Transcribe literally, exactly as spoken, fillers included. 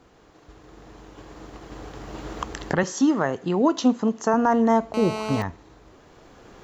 красивая и очень функциональная кухня